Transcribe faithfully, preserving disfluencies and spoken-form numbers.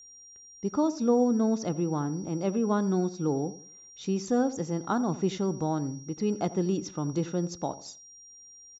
Because Lo knows everyone and everyone knows Lo, she serves as an unofficial bond between athletes from different sports.